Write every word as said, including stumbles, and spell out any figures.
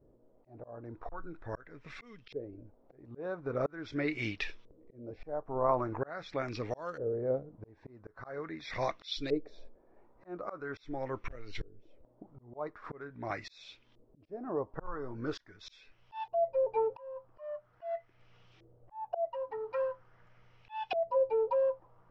and are an important part of the food chain. They live that others may eat. In the chaparral and grasslands of our area, they feed the coyotes, hawks, snakes, and other smaller predators, the white-footed mice. Genera Peromyscus